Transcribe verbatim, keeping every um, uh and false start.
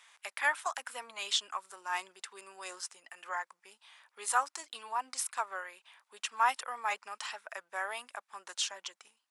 A careful examination of the line between Willesden and Rugby resulted in one discovery which might or might not have a bearing upon the tragedy.